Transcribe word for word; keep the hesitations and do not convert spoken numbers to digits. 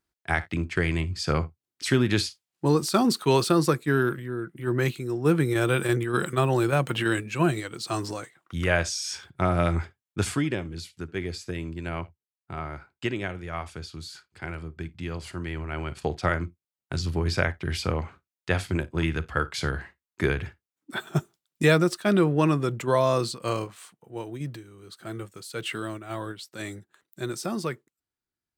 acting training. So it's really just. Well, it sounds cool. It sounds like you're you're you're making a living at it, and you're not only that, but you're enjoying it. It sounds like. Yes, uh, the freedom is the biggest thing. You know, uh, getting out of the office was kind of a big deal for me when I went full time as a voice actor. So definitely the perks are good. Yeah, that's kind of one of the draws of what we do is kind of the set your own hours thing, and it sounds like